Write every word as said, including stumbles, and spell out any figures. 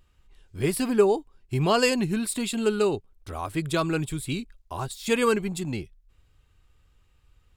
వేసవిలో Himalayan hill స్టేషన్లలో traffic జామ్లను చూసి ఆశ్చర్యమనిపించింది.